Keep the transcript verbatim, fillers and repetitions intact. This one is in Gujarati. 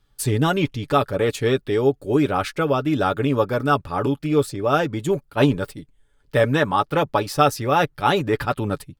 સેનાની ટીકા કરે છે તેઓ કોઈ રાષ્ટ્રવાદી લાગણી વગરના ભાડૂતીઓ સિવાય બીજું કંઈ નથી. તેમને માત્ર પૈસા સિવાય કાંઈ દેખાતું નથી.